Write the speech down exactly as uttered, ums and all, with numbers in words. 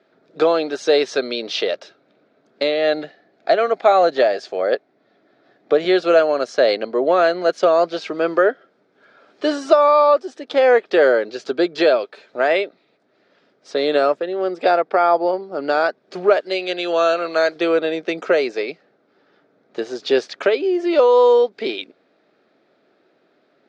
going to say some mean shit. And I don't apologize for it. But here's what I want to say. Number one, let's all just remember, this is all just a character and just a big joke, right? So, you know, if anyone's got a problem, I'm not threatening anyone, I'm not doing anything crazy. This is just crazy old Pete.